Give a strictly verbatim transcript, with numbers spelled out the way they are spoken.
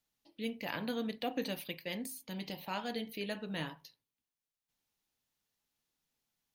blinkt der andere mit doppelter Frequenz, damit der Fahrer den Fehler bemerkt.